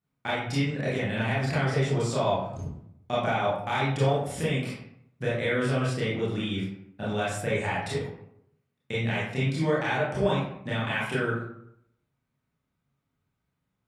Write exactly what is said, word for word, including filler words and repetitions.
I didn't, again, and I had this conversation with Saul about, I don't think that Arizona State would leave unless they had to. And I think you are at a point now after